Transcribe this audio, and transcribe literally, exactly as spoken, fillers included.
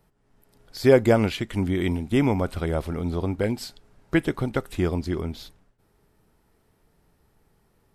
Sehr gerne schicken wir Ihnen Demomaterial von unseren Bands. Bitte kontaktieren Sie uns.